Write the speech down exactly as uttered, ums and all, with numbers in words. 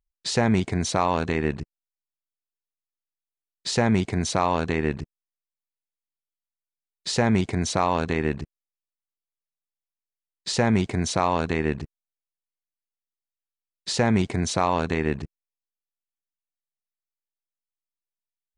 Semi-consolidated. Semi-consolidated. Semi-consolidated. Semi-consolidated. Semi-consolidated.